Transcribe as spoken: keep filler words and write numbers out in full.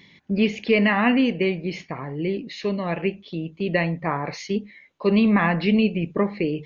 Gli schienali degli stalli sono arricchiti da intarsi con immagini di profeti